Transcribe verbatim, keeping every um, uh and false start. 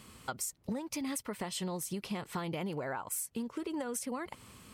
LinkedIn has professionals you can't find anywhere else, including those who aren't